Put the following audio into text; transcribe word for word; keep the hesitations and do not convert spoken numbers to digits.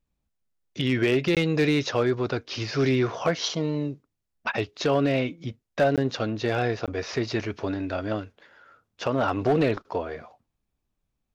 이 외계인들이 저희보다 기술이 훨씬 발전해 있다는 전제하에서 메시지를 보낸다면 저는 안 보낼 거예요.